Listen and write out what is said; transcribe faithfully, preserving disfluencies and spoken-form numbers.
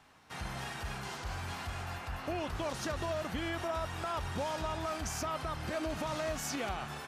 O torcedor vibra na bola lançada pelo Valência.